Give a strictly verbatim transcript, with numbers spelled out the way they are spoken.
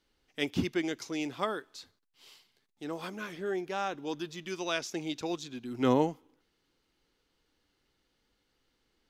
and keeping a clean heart. You know, I'm not hearing God. Well, did you do the last thing he told you to do? No.